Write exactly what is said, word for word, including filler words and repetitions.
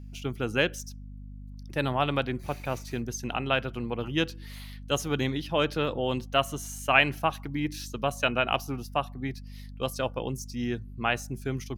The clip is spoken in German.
Stümpfler selbst, der normal immer den Podcast hier ein bisschen anleitet und moderiert. Das übernehme ich heute und das ist sein Fachgebiet. Sebastian, dein absolutes Fachgebiet. Du hast ja auch bei uns die meisten Filmstrukturen